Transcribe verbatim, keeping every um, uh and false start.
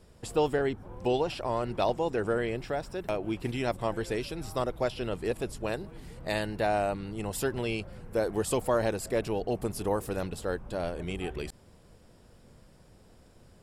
Still very bullish on Belleville. They're very interested. Uh, we continue to have conversations. It's not a question of if, it's when. And, um, you know, certainly that we're so far ahead of schedule opens the door for them to start uh, immediately.